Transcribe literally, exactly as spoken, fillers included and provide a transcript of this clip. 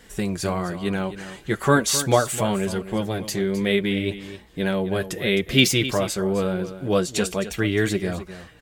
things are. You know, your current smartphone is equivalent to maybe, you know, what a P C processor was was just like three years ago.